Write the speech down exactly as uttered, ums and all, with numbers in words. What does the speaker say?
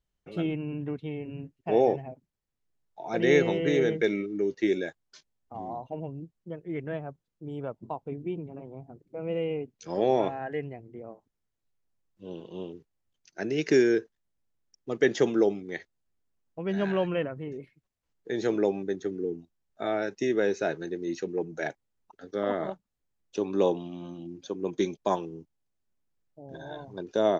ทั้งนั้นทีนรูทีนขนาโอ้ดนั้นนะครับอ๋ออันนี้พอดีของพี่มันเป็นรูทีนเลยอ๋ออืมของผมอย่างอื่นด้วยครับมีแบบออกไปวิ่งอะไรอย่างเงี้ยครับก็ไม่ได้อ๋อมาเล่นอย่างเดียวอืมอืมอันนี้คือมันเป็นชมรมไงผมเป็นชมรมอ่าเลยเหรอพี่เป็นชมรมเป็นชมรมอ่าที่บริษัทมันจะมีชมรมแบดแล้วก็โอ้โหชมรมชมรมปิงปองอ๋ออ่ามันก็